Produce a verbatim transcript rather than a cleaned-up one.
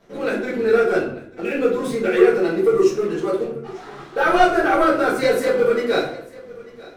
كنا ندركوا نرادا العلم دروسي دعياتنا نفرش كل دعواتكم دعواتنا دعواتنا سياسية بفنيكات